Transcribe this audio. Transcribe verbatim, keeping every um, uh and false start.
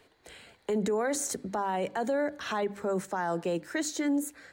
Endorsed by other high-profile gay Christians